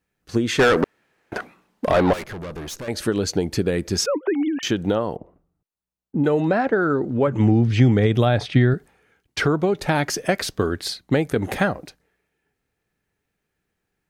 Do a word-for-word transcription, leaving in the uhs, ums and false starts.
Please share it with I'm Mike Carruthers. Thanks for listening today to Something You Should Know. No matter what moves you made last year, TurboTax experts make them count.